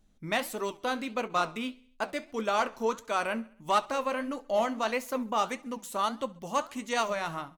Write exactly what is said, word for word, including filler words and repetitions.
ਮੈਂ ਸਰੋਤਾਂ ਦੀ ਬਰਬਾਦੀ ਅਤੇ ਪੁਲਾੜ ਖੋਜ ਕਾਰਨ ਵਾਤਾਵਰਣ ਨੂੰ ਆਉਣ ਵਾਲੇ ਸੰਭਾਵਿਤ ਨੁਕਸਾਨ ਤੋਂ ਬਹੁਤ ਖਿਝਿਆ ਹੋਇਆ ਹਾਂ।